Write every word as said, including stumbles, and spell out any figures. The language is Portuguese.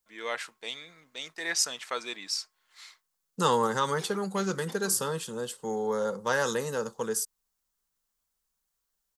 E eu acho bem, bem interessante fazer isso. Não, é, realmente é uma coisa bem interessante, né? Tipo, é, vai além da, da coleção.